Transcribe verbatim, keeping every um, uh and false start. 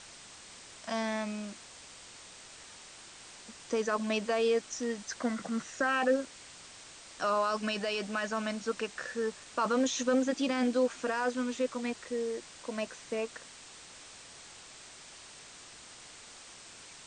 Ahm, Tens alguma ideia de, de como começar? Ou alguma ideia de mais ou menos o que é que. Pá, vamos, vamos atirando frases, vamos ver como é que, como é que segue.